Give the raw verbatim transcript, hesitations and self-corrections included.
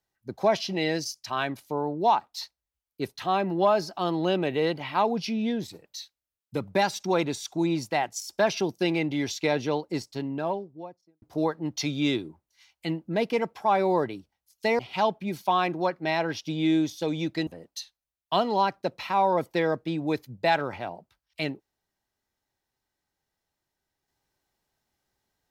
The question is, time for what? If time was unlimited, how would you use it? The best way to squeeze that special thing into your schedule is to know what's important to you and make it a priority. Therapy will help you find what matters to you so you can it. Unlock the power of therapy with BetterHelp. And